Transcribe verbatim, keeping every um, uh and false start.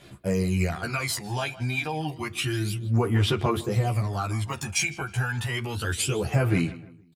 a, a nice light needle, which is what you're supposed to have in a lot of these. But the cheaper turntables are so heavy